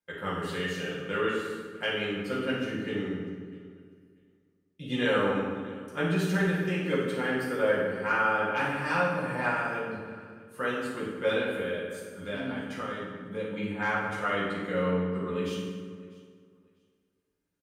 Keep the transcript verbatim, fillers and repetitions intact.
a conversation. There was, I mean, sometimes you can, you know, I'm just trying to think of times that I've had, I have had friends with benefits that I've tried, that we have tried to go the relation